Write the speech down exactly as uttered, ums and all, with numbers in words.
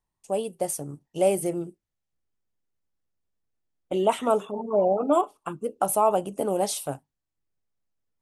شوية دسم لازم. اللحمة الحمرانة هتبقى صعبة جدا وناشفة.